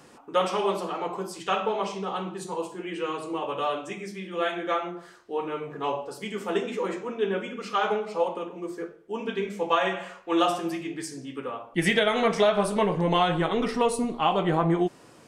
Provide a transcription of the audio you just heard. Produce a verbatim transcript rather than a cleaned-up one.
Und dann schauen wir uns noch einmal kurz die Standbaumaschine an, ein bisschen ausführlicher sind wir aber da in Sigis Video reingegangen. Und ähm, genau, das Video verlinke ich euch unten in der Videobeschreibung. Schaut dort ungefähr unbedingt vorbei und lasst dem Sigi ein bisschen Liebe da. Ihr seht, der Langmannschleifer ist immer noch normal hier angeschlossen, aber wir haben hier oben